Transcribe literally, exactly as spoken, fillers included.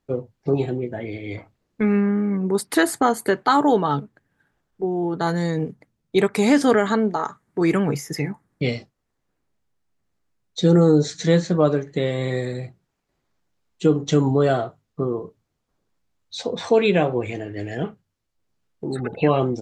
어, 동의합니다. 예, 예. 음, 뭐 스트레스 받았을 때 따로 막, 뭐 나는 이렇게 해소를 한다. 뭐 이런 거 있으세요? 예. 저는 스트레스 받을 때 좀, 좀 뭐야, 그, 소, 소리라고 해야 되나요? 뭐, 고함